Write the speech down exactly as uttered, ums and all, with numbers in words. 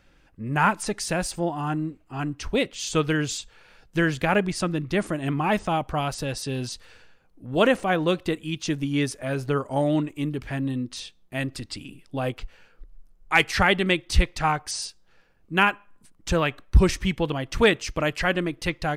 not successful on, on Twitch. So there's, there's got to be something different. And my thought process is, what if I looked at each of these as their own independent entity? Like, I tried to make TikToks not to like push people to my Twitch, but I tried to make TikToks